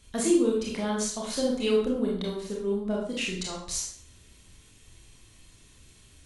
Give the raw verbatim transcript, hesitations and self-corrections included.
As he worked, he glanced often at the open window of the room above the treetops.